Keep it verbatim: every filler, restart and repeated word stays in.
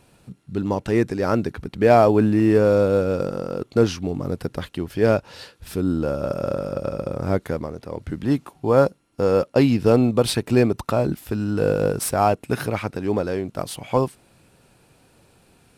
بالمعطيات اللي عندك بتبيعها واللي آه تنجموا معناتها تحكيوا فيها في آه هكا معناتها بوبليك. و آه ايضا برشا كلام تقال في الساعات الاخرى حتى اليوم العيون تاع الصحف